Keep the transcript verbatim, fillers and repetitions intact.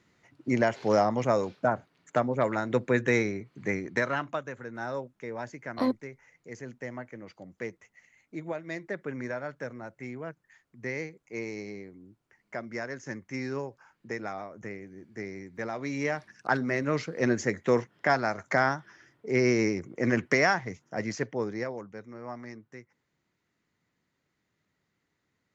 y las podamos adoptar. Estamos hablando pues de, de, de rampas de frenado, que básicamente es el tema que nos compete. Igualmente, pues mirar alternativas de eh, cambiar el sentido de la, de, de, de la vía, al menos en el sector Calarcá, eh, en el peaje. Allí se podría volver nuevamente